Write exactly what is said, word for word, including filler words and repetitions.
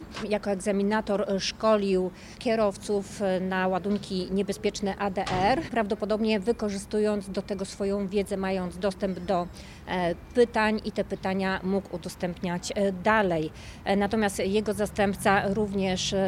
Jako egzaminator szkolił kierowców na ładunki niebezpieczne A D R, prawdopodobnie wykorzystując do tego swoją wiedzę, mając dostęp do pytań i te pytania mógł udostępniać dalej. Natomiast jego zastępca również